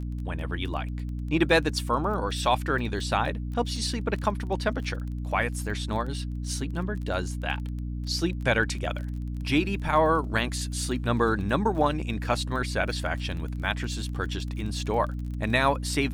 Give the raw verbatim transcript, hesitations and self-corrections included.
whenever you like. Need a bed that's firmer or softer on either side? Helps you sleep at a comfortable temperature. Quiets their snores? Sleep Number does that. Sleep better together. J D Power ranks Sleep Number number one in customer satisfaction with mattresses purchased in-store. And now, save